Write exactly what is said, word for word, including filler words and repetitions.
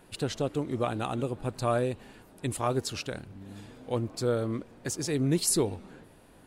Berichterstattung über eine andere Partei in Frage zu stellen. Und ähm, es ist eben nicht so,